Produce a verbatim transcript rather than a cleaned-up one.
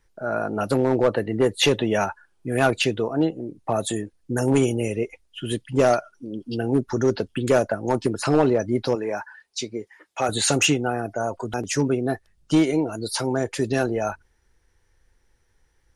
어 나중원고 때인데 제도야 용약 제도 아니 봐주 능미네래 수지 비야 능미 부르다 빙가다 원팀 상월이야 리토리아 지게 봐주 삼시나야다 고단 준비는 디잉 아주 정말 최대한이야